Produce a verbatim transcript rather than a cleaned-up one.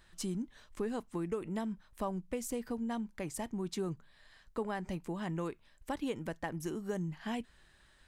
chín. Phối hợp với đội năm phòng P C không năm Cảnh sát môi trường. Công an thành phố Hà Nội phát hiện và tạm giữ gần hai